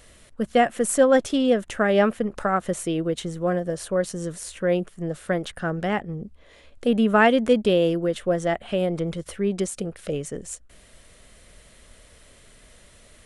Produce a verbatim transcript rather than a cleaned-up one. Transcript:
With that facility of triumphant prophecy, which is one of the sources of strength in the French combatant, they divided the day which was at hand into three distinct phases.